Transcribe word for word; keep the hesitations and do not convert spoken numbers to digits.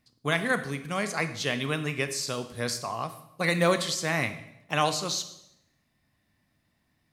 When I hear a bleep noise, I genuinely get so pissed off. Like, I know what you're saying. And also...